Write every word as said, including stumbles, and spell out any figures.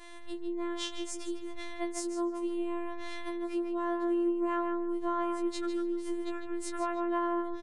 Maybe now she's teeth and smoke the air, and looking wildly round with eyes which lead to the darkness far below.